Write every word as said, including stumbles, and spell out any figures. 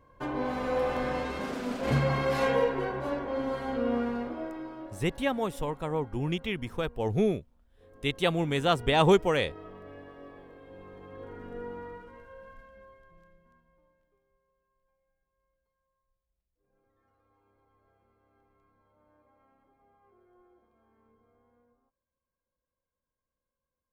যেতিয়া মই চৰকাৰৰ দুৰ্নীতিৰ বিষয়ে পঢ়োঁ তেতিয়া মোৰ মেজাজ বেয়া হৈ পৰে।